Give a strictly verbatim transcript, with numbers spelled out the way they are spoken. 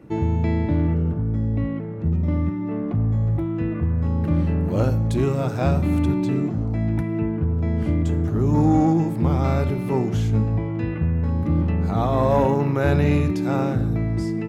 What do I have to do to prove my devotion? How many times